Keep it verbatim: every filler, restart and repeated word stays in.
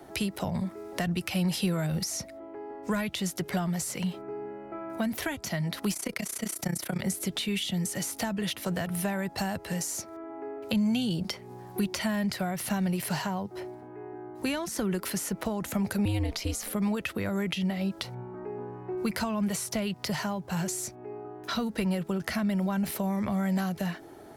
people that became heroes. Righteous diplomacy. When threatened, we seek assistance from institutions established for that very purpose. In need, we turn to our family for help. We also look for support from communities from which we originate. We call on the state to help us, hoping it will come in one form or another.